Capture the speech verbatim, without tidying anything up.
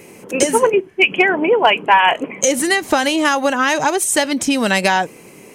Someone needs to take care of me like that. Isn't it funny how when I, I was seventeen when I got